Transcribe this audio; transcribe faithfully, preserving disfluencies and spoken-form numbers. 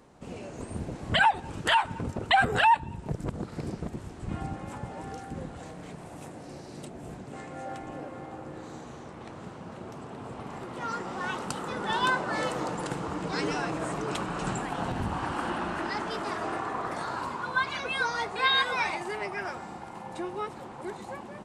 Jump off the porch or something?